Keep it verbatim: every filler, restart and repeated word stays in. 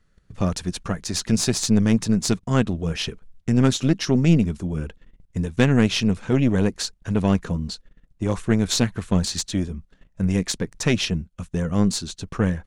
Part of its practice consists in the maintenance of idol worship, in the most literal meaning of the word, in the veneration of holy relics and of icons, the offering of sacrifices to them, and the expectation of their answers to prayer.